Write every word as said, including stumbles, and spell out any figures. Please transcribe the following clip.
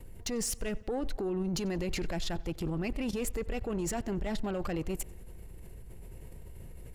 Ce Pod, cu o lungime de circa șapte kilometri, este preconizat în preajma localității